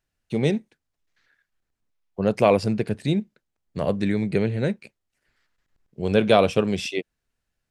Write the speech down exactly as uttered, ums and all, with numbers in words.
يومين، ونطلع على سانت كاترين، نقضي اليوم الجميل هناك، ونرجع على شرم الشيخ.